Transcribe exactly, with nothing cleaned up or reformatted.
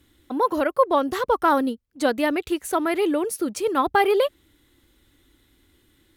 ଆମ ଘରକୁ ବନ୍ଧା ପକାଅନି । ଯଦି ଆମେ ଠିକ୍ ସମୟରେ ଲୋନ୍ ଶୁଝି ନପାରିଲେ?